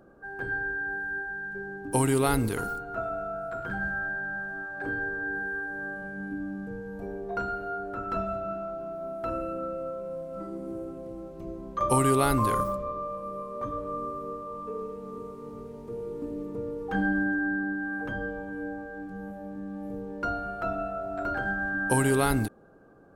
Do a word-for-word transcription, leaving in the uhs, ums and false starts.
Audiolander. Audiolander. Audiolander.